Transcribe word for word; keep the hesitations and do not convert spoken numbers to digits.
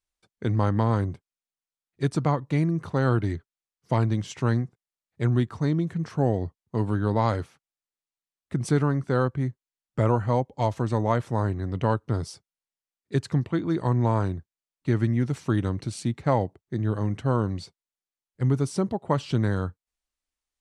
in my mind. It's about gaining clarity, finding strength, and reclaiming control over your life. Considering therapy, BetterHelp offers a lifeline in the darkness. It's completely online, giving you the freedom to seek help in your own terms. And with a simple questionnaire,